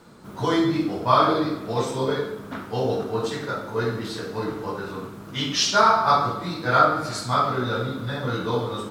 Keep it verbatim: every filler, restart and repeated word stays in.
koji bi obavljali poslove ovog odsjeka koji bi se ovim potezom. I šta ako ti radnici smatraju da nemaju dovoljno